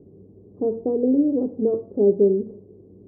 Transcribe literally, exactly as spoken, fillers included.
Her family was not present.